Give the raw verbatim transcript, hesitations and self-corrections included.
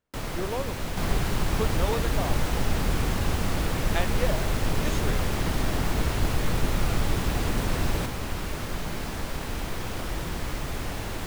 Your loyalty. Put no other God. And yet, Israel.